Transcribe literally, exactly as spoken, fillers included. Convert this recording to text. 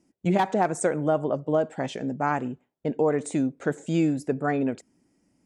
You have to have a certain level of blood pressure in the body in order to perfuse the brain.